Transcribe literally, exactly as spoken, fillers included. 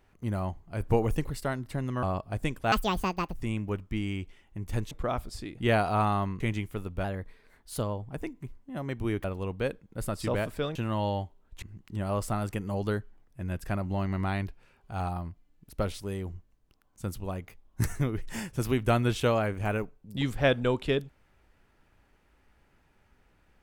you know, I, but I think we're starting to turn them around. Uh, I think last year I said that the theme would be intentional prophecy. Yeah, um, changing for the better. So I think, you know, maybe we got a little bit. That's not too Self-fulfilling. bad. Self-fulfilling. You know, Elisana's getting older, and that's kind of blowing my mind, um, especially since we're like, since we've done this show, I've had it. You've had no kid?